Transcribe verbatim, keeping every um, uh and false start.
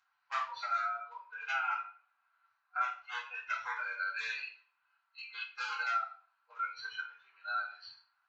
vamos a condenar a quien está fuera de la ley y que integra organizaciones criminales.